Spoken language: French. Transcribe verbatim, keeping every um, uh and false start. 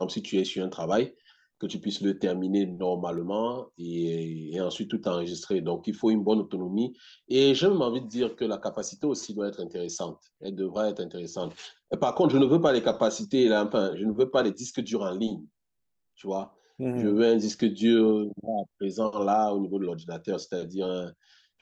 si tu es sur un travail, que tu puisses le terminer normalement et, et ensuite tout enregistrer. Donc, il faut une bonne autonomie. Et j'ai même envie de dire que la capacité aussi doit être intéressante. Elle devra être intéressante. Et par contre, je ne veux pas les capacités, là, enfin, je ne veux pas les disques durs en ligne. Tu vois, mmh. je veux un disque dur là, présent là au niveau de l'ordinateur, c'est-à-dire un,